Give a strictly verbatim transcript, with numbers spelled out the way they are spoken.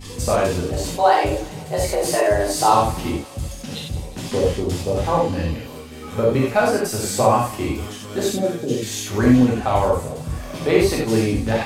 Size of the display is considered a soft key. Go through the help menu. But because it's a soft key, this makes it extremely powerful. Basically, the